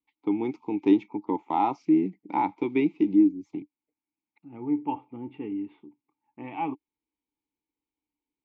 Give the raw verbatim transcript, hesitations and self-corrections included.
tô muito contente com o que eu faço e, ah, tô bem feliz, assim. É, o importante é isso. É, agora,